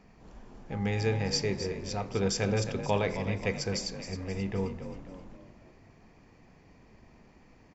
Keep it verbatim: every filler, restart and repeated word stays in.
Amazon has said that it's up to the sellers to collect any taxes, and many don't.